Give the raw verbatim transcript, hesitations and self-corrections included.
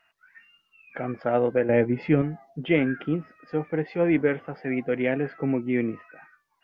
Cansado de la edición, Jenkins se ofreció a diversas editoriales como guionista.